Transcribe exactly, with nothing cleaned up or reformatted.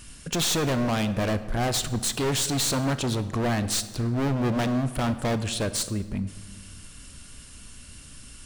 Just set in mind that I passed with scarcely so much as a glance the room where my newfound father sat sleeping.